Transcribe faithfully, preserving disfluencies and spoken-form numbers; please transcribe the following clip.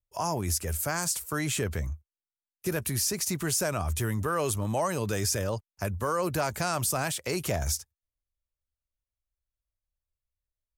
always get fast, free shipping. Get up to sixty percent off during Burrow's Memorial Day sale at burrow.com slash ACAST.